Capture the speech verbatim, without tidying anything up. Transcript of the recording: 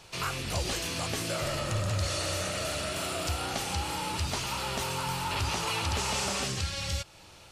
I'm going under.